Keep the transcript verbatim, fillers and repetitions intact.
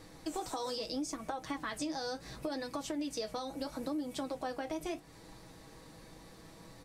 不同也影响到开罚金额。为了能够顺利解封，有很多民众都乖乖待在。